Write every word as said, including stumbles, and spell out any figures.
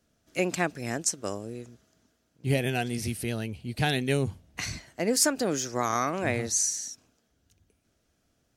incomprehensible. You, you had an uneasy feeling. You kind of knew. I knew something was wrong. Uh-huh. I just,